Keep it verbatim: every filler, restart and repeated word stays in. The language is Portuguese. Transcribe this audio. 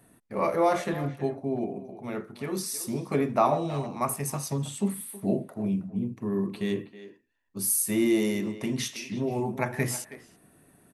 Eu, eu acho ele um pouco, um pouco melhor, porque o cinco ele dá um- uma sensação de sufoco em mim, porque você não tem estímulo para crescer.